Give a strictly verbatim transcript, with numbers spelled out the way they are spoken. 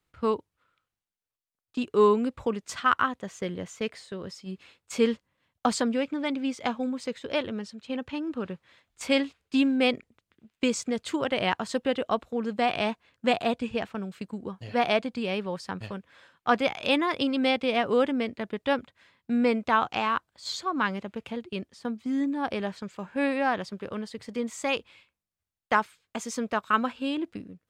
på de unge proletarer, der sælger sex, så at sige, til, og som jo ikke nødvendigvis er homoseksuelle, men som tjener penge på det, til de mænd, hvis natur det er, og så bliver det oprullet, hvad er, hvad er det her for nogle figurer? Ja. Hvad er det, de er i vores samfund? Ja. Og det ender egentlig med, at det er otte mænd, der bliver dømt, men der er så mange, der bliver kaldt ind som vidner, eller som forhører, eller som bliver undersøgt. Så det er en sag, der, altså, som der rammer hele byen.